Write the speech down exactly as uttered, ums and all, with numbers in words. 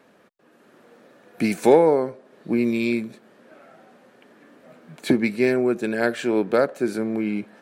Before we need to begin with an actual baptism, we